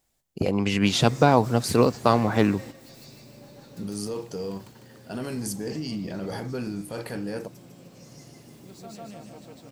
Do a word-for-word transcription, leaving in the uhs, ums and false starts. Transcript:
يعني مش بيشبع وفي نفس الوقت طعمه حلو. بالظبط اه. انا بالنسبه لي انا بحب الفاكهه اللي هي